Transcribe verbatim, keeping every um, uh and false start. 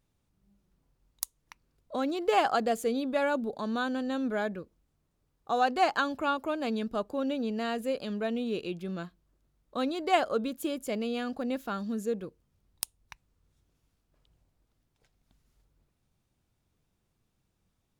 Ɔnye dɛ ɔdasanyi biara bu ɔman no ne mbra do. Ɔwɔ dɛ ankorankoro na nyimpakuw no nyinaa dze mbra no yɛ edwuma. Ɔnye dɛ obi tiatia ne yɔnko ne fahodzi do.